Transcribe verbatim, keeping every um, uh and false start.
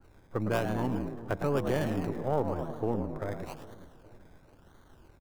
From that moment, I fell again into all my former practices.